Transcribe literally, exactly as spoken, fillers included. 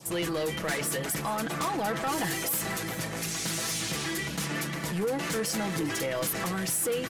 Low prices on all our products. Your personal details are safe